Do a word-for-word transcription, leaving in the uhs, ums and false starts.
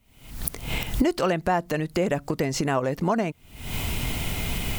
Nyt olen päättänyt tehdä kuten sinä olet monen